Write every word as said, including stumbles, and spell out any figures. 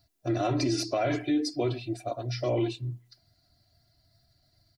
Anhand dieses Beispiels wollte ich Ihnen veranschaulichen,